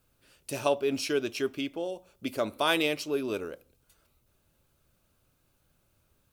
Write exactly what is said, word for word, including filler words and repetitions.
to help ensure that your people become financially literate.